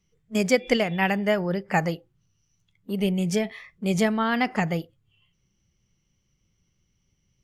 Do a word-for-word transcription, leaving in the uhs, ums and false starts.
நிஜத்தில் நடந்த ஒரு கதை. இது நிஜ நிஜமான கதை.